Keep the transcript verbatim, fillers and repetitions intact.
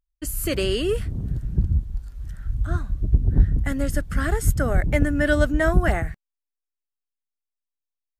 The city. Oh, and there's a Prada store in the middle of nowhere.